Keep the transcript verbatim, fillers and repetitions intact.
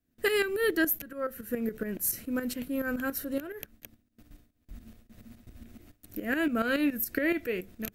Hey, I'm gonna dust the door for fingerprints. You mind checking around the house for the owner? Yeah, I mind. It's creepy. No